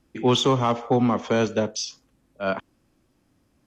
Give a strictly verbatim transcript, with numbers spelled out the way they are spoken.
We also have Home Affairs that uh,